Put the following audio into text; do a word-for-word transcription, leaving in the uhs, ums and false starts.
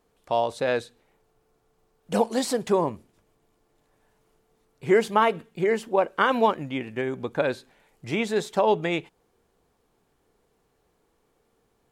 Paul says, don't listen to them. Here's my, here's what I'm wanting you to do, because Jesus told me